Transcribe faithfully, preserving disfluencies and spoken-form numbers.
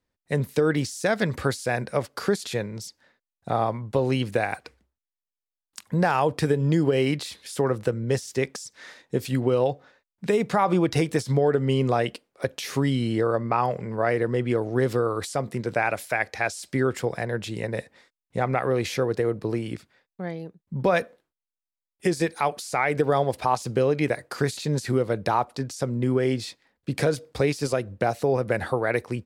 and thirty-seven percent of Christians um, believe that. Now, to the New Age, sort of the mystics, if you will, they probably would take this more to mean like a tree or a mountain, right? Or maybe a river or something to that effect has spiritual energy in it. Yeah, I'm not really sure what they would believe. Right. But is it outside the realm of possibility that Christians who have adopted some New Age, because places like Bethel have been heretically